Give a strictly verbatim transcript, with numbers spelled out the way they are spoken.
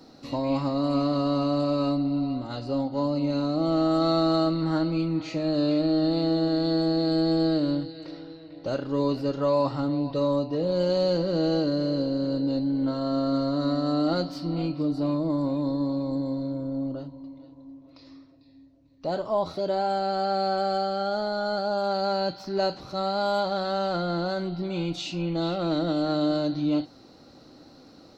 خواهم از آقایم همین که در روز راهم داده منت می‌گزارد. در آخرت لبخند می‌چیند